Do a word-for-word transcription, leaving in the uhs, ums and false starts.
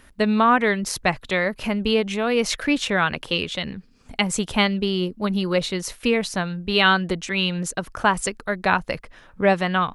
The modern spectre can be a joyous creature on occasion, as he can be when he wishes fearsome beyond the dreams of classic or Gothic revenants.